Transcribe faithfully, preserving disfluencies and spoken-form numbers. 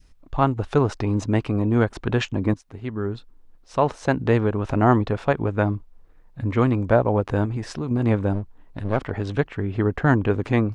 Upon the Philistines making a new expedition against the Hebrews, Saul sent David with an army to fight with them, and joining battle with them he slew many of them, and after his victory he returned to the king.